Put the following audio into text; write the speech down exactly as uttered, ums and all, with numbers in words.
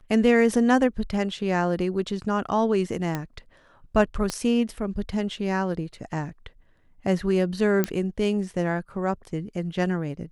And there is another potentiality which is not always in act, but proceeds from potentiality to act, as we observe in things that are corrupted and generated.